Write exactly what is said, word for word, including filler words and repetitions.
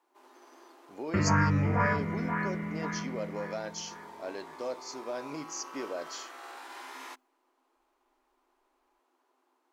Wój stej móhłej wulkotnje dźiwadło hrać, ale docyła nic spěwać.